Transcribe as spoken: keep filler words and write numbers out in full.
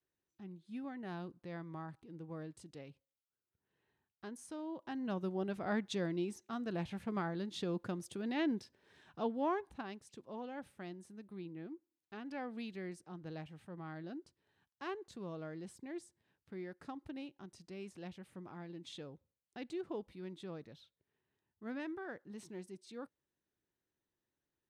And you are now their mark in the world today. And so another one of our journeys on the Letter from Ireland show comes to an end. A warm thanks to all our friends in the green room and our readers on the Letter from Ireland, and to all our listeners for your company on today's Letter from Ireland show. I do hope you enjoyed it. Remember, listeners, it's your